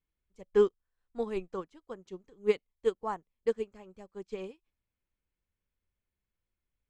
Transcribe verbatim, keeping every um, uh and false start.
trật tự. Mô hình tổ chức quần chúng tự nguyện, tự quản được hình thành theo cơ chế